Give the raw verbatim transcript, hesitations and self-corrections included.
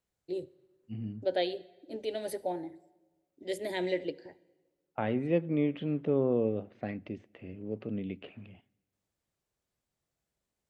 बताइए इन तीनों में से कौन है जिसने हैमलेट लिखा है? आइजैक न्यूटन तो साइंटिस्ट थे, वो तो नहीं लिखेंगे।